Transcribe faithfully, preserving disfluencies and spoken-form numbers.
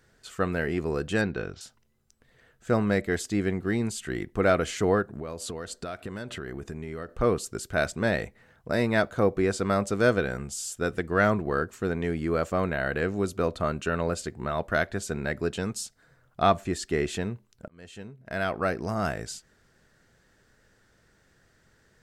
from their evil agendas. Filmmaker Stephen Greenstreet put out a short, well-sourced documentary with the New York Post this past May, laying out copious amounts of evidence that the groundwork for the new U F O narrative was built on journalistic malpractice and negligence, obfuscation, omission, and outright lies.